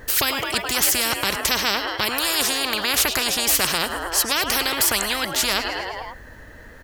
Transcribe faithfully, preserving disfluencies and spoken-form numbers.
fund इत्यस्य अर्थः अन्यैः निवेशकैः सह स्वधनं संयोज्य